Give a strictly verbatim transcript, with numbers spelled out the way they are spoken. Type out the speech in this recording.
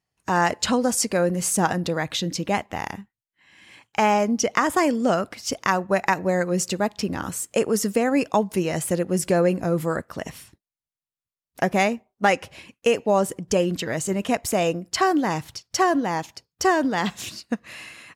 uh, told us to go in this certain direction to get there. And as I looked at where, at where it was directing us, it was very obvious that it was going over a cliff. Okay? Like, it was dangerous. And it kept saying, turn left, turn left, turn left.